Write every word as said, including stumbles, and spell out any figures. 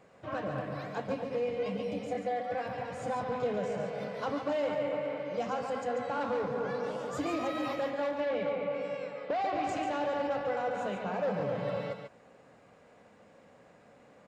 अधिक देर नहीं टिक सकता ट्रैफिक श्राप के वश। अब मैं यहाँ से चलता हूँ श्री हरि चरणों में तो ऋषि नारद का प्रणाम स्वीकार हो।